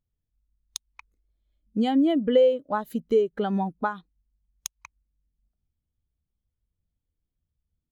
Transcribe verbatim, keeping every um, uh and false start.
Nyam-nyam blei wafite klamokpa.